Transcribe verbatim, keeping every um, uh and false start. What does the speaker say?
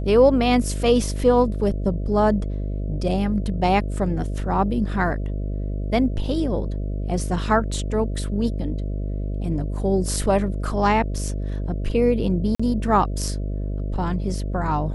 The old man's face filled with the blood dammed back from the throbbing heart, then paled as the heart strokes weakened, and the cold sweat of collapse appeared in beady drops upon his brow.